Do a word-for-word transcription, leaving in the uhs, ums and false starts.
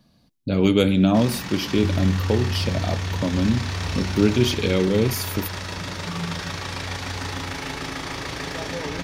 Darüber hinaus besteht ein Codeshare-Abkommen mit British Airways für